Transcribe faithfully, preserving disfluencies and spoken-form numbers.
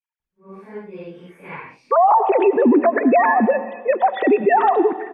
Vou fazer, o que você acha?